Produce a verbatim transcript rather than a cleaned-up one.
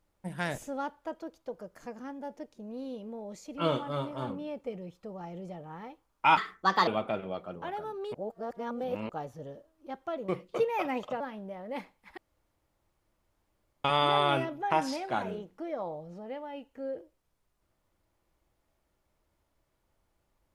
はいはい。座った時とかかがんだ時にもうお尻の割れ目が見えてる人がいるじゃない？あ、わかるわかるわかるわかる。あれはみんながめ誤解する。やっぱりね、綺麗な人はないんだよね。ああ、やっぱり目は行くよ。それは行く。